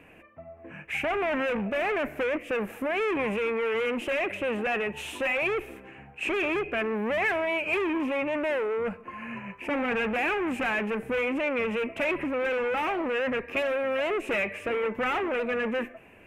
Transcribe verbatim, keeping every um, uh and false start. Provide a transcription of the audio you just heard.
Some of the benefits of freezing your insects is that it's safe, cheap, and very easy to do. Some of the downsides of freezing is it takes a little longer to kill your insects, so you're probably going to just